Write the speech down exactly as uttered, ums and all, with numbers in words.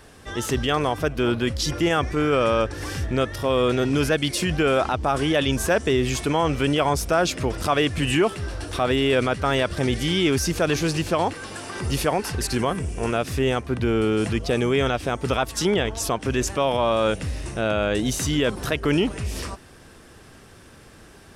Et c'est bien en fait de, de quitter un peu euh, notre, euh, nos habitudes à Paris, à l'INSEP, et justement de venir en stage pour travailler plus dur, travailler matin et après-midi, et aussi faire des choses différentes. différentes. Excusez-moi. On a fait un peu de, de canoë, on a fait un peu de rafting, qui sont un peu des sports euh, euh, ici très connus.